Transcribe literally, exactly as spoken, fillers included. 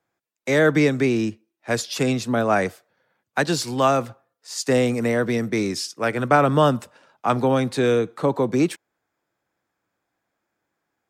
Airbnb has changed my life. I just love staying in Airbnbs. Like in about a month, I'm going to Cocoa Beach.